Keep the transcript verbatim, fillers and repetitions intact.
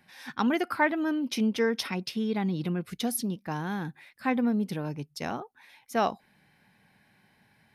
아무래도 cardamom, ginger, chai tea라는 이름을 붙였으니까 cardamom이 들어가겠죠. 그래서